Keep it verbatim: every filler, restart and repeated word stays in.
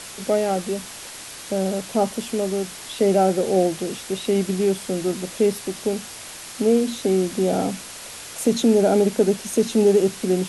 Bayağı bir e, tartışmalı şeyler de oldu. İşte şeyi biliyorsundur, bu Facebook'un ne şeyiydi ya, seçimleri, Amerika'daki seçimleri etkilemiş